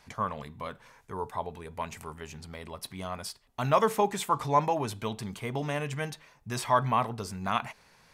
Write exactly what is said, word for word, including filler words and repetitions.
internally, but there were probably a bunch of revisions made, let's be honest. Another focus for Colombo was built-in cable management. This hard model does not